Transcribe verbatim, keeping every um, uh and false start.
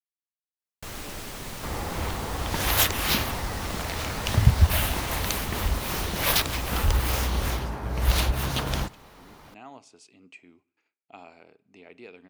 Analysis into uh, the idea. They're